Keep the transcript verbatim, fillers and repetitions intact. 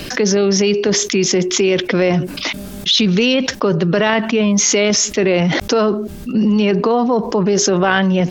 zavzetosti za cerkve. Živeti kot bratje in sestre, to njegovo povezovanje,